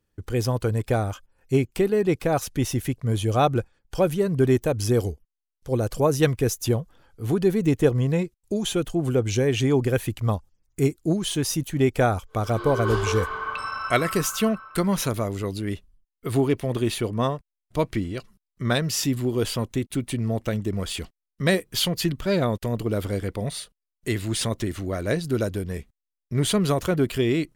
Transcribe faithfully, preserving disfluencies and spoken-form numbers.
présente un écart, et quel est l'écart spécifique mesurable proviennent de l'étape zéro. Pour la troisième question, vous devez déterminer où se trouve l'objet géographiquement et où se situe l'écart par rapport à l'objet. À la question « Comment ça va aujourd'hui ?» vous répondrez sûrement « Pas pire », même si vous ressentez toute une montagne d'émotions. Mais sont-ils prêts à entendre la vraie réponse? Et vous sentez-vous à l'aise de la donner? Nous sommes en train de créer